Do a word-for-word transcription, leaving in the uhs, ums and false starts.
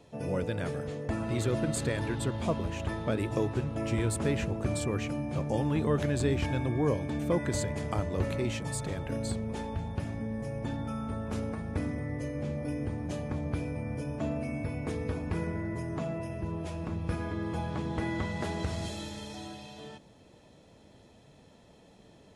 more than ever. These open standards are published by the Open Geospatial Consortium, the only organization in the world focusing on location standards.